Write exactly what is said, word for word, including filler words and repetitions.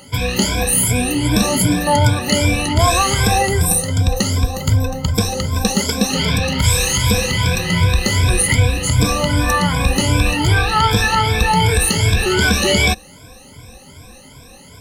See those loving eyes, those hateful lying eyes, looking